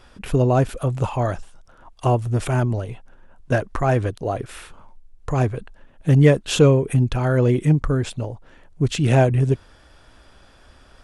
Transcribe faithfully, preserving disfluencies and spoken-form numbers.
for the life of the hearth, of the family, that private life, private, and yet so entirely impersonal, which he had hitherto